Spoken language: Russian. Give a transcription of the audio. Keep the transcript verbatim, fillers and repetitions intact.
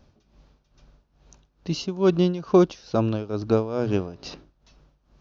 ты сегодня не хочешь со мной разговаривать